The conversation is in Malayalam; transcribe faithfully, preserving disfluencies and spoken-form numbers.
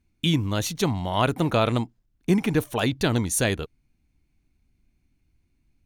ഈ നശിച്ച മാരത്തൺ കാരണം എനിക്ക് എന്റെ ഫ്ലൈറ്റ് ആണ് മിസ് ആയത്.